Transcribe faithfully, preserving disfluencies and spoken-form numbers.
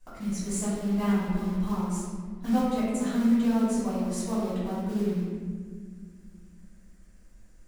Falcons were settling down upon the pass, and objects a hundred yards away were swallowed by the gloom.